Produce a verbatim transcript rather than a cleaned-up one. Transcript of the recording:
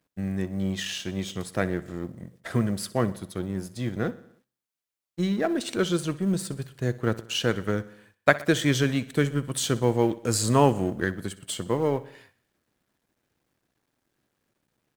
niż, niż no stanie w pełnym słońcu, co nie jest dziwne. I ja myślę, że zrobimy sobie tutaj akurat przerwę. Tak też, jeżeli ktoś by potrzebował znowu, jakby ktoś potrzebował